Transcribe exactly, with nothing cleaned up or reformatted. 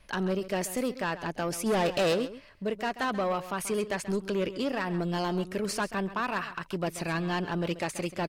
Amerika Serikat atau C I A berkata bahwa fasilitas nuklir Iran mengalami kerusakan parah akibat serangan Amerika Serikat